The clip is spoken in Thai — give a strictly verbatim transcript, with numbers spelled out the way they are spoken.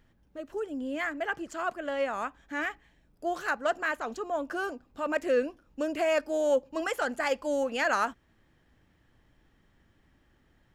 ไม่พูดอย่างนี้ไม่รับผิดชอบกันเลยเหรอฮะกูขับรถมาสองชั่วโมงครึ่งพอมาถึงมึงเทกูมึงไม่สนใจกูอย่างเงี้ยเหรอ